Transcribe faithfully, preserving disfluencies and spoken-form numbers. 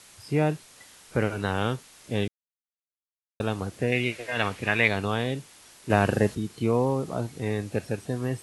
social, pero nada, él la materia, la materia le ganó a él, la repitió en tercer semestre